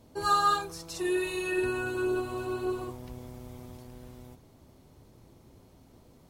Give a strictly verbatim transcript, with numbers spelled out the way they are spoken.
belongs to you.